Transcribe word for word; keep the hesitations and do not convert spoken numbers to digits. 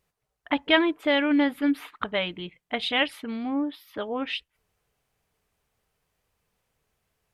Akka i ttarun azem s teqbaylit: acar, semmus, ɣuct.